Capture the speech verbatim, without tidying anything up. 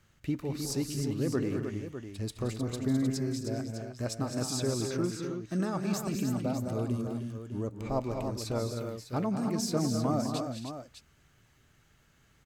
people seeking liberty, his personal experiences, that that's not necessarily truth. And now he's thinking about voting Republican. So I don't think it's so much